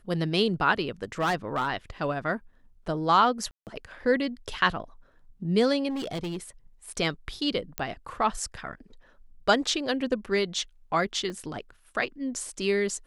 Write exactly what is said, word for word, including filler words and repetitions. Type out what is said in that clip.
When the main body of the drive arrived, however, the logs were like herded cattle, milling in the eddies, stampeded by a cross-current, bunching under the bridge arches like frightened steers